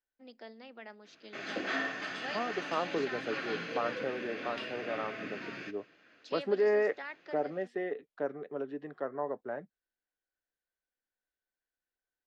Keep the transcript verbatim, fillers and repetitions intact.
निकलना ही बड़ा मुश्किल हो जाता है। वही हाँ, तो शाम को भी कर शाम को सकती हो, टाइम पे पाँच छह बजे पाँच छह बजे आराम से कर सकती हो। छह बस मुझे बजे से स्टार्ट कर करने देते हैं। से करने मतलब जिस दिन करना होगा प्लान